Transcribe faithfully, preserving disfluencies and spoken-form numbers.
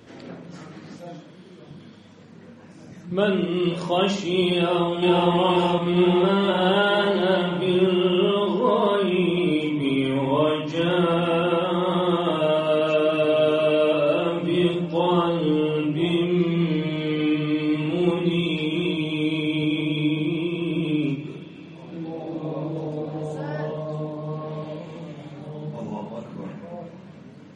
من خشي الرحمن بالغيب وجاء بقلب منيب. الله أكبر.